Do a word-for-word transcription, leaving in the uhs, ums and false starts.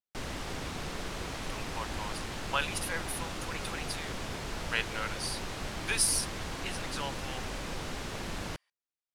Podcast. My least favorite film twenty twenty-two, Red Notice. This is an example